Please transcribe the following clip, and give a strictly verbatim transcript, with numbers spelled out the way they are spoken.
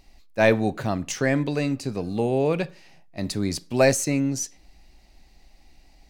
They will come trembling to the Lord and to his blessings